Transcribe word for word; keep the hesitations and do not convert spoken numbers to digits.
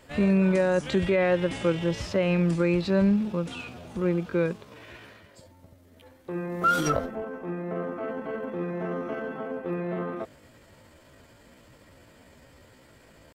working uh, together for the same reason was really good.